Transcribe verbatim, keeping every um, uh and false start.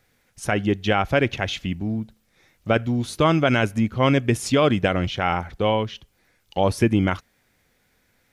سید جعفر کشفی بود و دوستان و نزدیکان بسیاری در آن شهر داشت، قاصدی مخ...